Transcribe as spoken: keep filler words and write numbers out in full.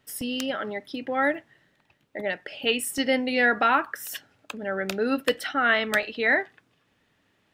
C on your keyboard. You're going to paste it into your box. I'm going to remove the time right here.